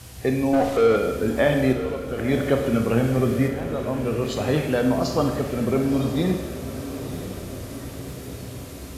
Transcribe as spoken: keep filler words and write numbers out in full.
انه الاهلي تغيير كابتن ابراهيم نور الدين، هذا الامر غير صحيح، لانه اصلا الكابتن ابراهيم نور الدين